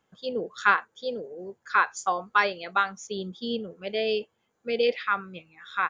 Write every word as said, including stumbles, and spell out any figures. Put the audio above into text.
ที่หนูขาด ที่หนูขาดซ้อมไป อย่างเงี้ย บางซีนที่หนูไม่ได้ ไม่ได้ทำ อย่างเงี้ยค่ะ